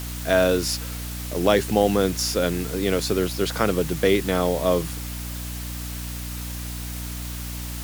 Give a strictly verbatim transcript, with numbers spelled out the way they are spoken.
as life moments, and you know, so there's there's kind of a debate now of